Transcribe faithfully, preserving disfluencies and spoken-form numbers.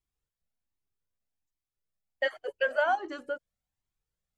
¿Ya estás cansado? ¿Ya estás